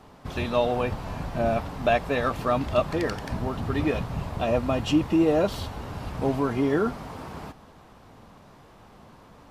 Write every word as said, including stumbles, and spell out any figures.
seen all the way uh, back there from up here. It works pretty good. I have my G P S over here.